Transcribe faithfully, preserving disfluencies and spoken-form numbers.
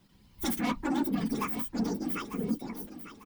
Test one, augmented reality glasses with dating side of details.